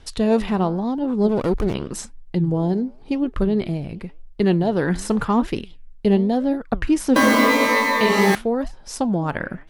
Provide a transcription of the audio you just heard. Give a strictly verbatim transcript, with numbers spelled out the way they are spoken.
stove had a lot of little openings. In one, he would put an egg. In another, some coffee. In another, a piece of... In the fourth, some water.